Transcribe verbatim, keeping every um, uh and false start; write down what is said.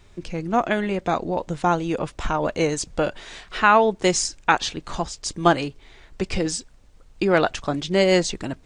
thinking not only about what the value of power is, but how this actually costs money, because you're electrical engineers, you're going to